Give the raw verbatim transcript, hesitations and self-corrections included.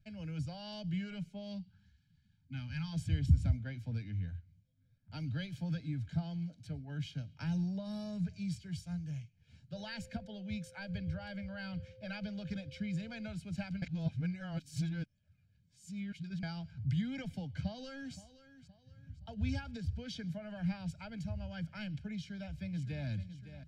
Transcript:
when it was all beautiful. No, in all seriousness, I'm grateful that you're here. I'm grateful that you've come to worship. I love Easter Sunday. The last couple of weeks, I've been driving around, and I've been looking at trees. Anybody notice what's happening? Beautiful colors. Uh, we have this bush in front of our house. I've been telling my wife, I am pretty sure that thing is dead.